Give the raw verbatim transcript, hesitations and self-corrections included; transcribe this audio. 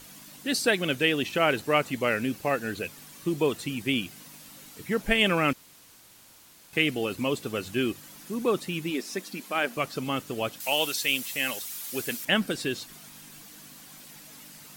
This segment of Daily Shot is brought to you by our new partners at Fubo T V. If you're paying around cable, as most of us do, Fubo T V is sixty-five bucks a month to watch all the same channels with an emphasis